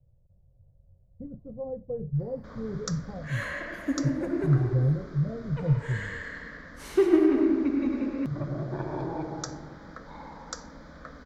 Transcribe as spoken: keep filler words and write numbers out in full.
He was survived by his wife, daughter and partner. Mary Hodgson.